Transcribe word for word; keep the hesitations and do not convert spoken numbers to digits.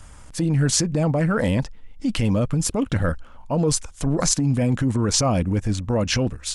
Seeing her sit down by her aunt, he came up and spoke to her, almost thrusting Vancouver aside with his broad shoulders.